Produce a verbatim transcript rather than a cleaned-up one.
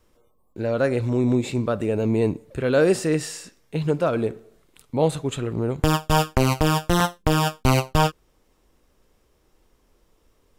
La verdad que es muy muy simpática también, pero a la vez es, es notable. Vamos a escucharlo primero.